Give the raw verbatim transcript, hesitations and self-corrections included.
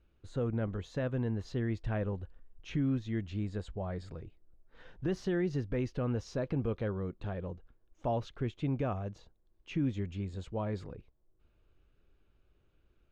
Episode number seven in the series titled Choose Your Jesus Wisely. This series is based on the second book I wrote titled False Christian Gods, Choose Your Jesus Wisely.